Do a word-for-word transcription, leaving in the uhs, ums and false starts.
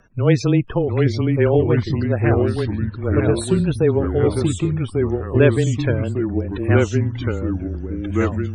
Noisily talking, Noisily they all went into the house, went into the but house. As soon as they were all seated, Levin turned and went out.